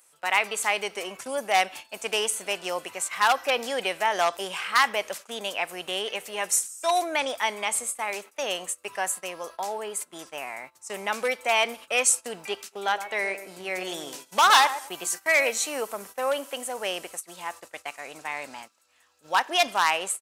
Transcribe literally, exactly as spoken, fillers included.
But I've decided to include them in today's video because how can you develop a habit of cleaning every day if you have so many unnecessary things because they will always be there? So number ten is to declutter yearly. But we discourage you from throwing things away because we have to protect our environment. What we advise